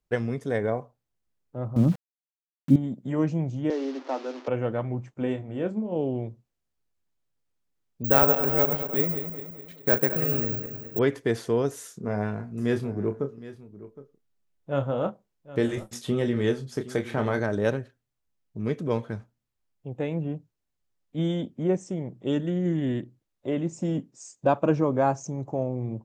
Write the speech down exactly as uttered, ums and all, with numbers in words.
É muito legal. Aham. E, e hoje em dia ele tá dando pra jogar multiplayer mesmo ou... Dá, dá pra jogar multiplayer. Acho que até com oito pessoas na, no mesmo grupo. Aham. Pela Steam ali mesmo, você consegue chamar a galera. Muito bom, cara. Entendi. E, e assim, ele, ele se dá pra jogar assim com